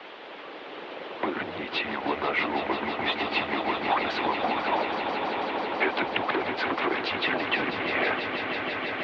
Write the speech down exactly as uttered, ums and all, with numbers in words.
Погоните его на жлоб и выпустите негодных на свободу. Этот дух томится в отвратительной тюрьме.